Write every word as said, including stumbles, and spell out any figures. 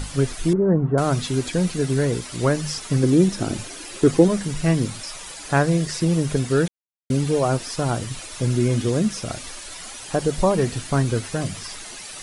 With Peter and John she returned to the grave, whence, in the meantime, her former companions, having seen and conversed with the angel outside and the angel inside, had departed to find their friends.